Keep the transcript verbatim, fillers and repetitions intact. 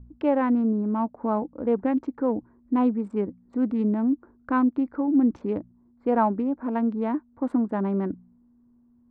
केरानिनि मावख'आव रेबगान्थिखौ नायबिजिर जुदि नों काउन्टिखौ मिन्थियो जेराव बे फालांगिया फसंजानायमोन।